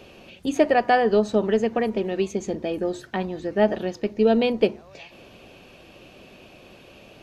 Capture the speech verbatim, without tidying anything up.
y se trata de dos hombres de cuarenta y nueve y sesenta y dos años de edad respectivamente.